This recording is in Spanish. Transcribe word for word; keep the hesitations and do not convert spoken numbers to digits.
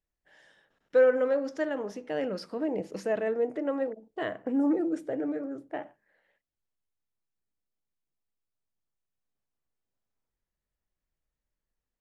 Pero no me gusta la música de los jóvenes, o sea, realmente no me gusta, no me gusta, no me gusta.